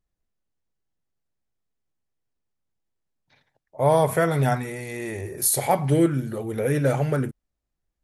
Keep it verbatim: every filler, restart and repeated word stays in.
اه فعلا يعني الصحاب دول والعيله هم اللي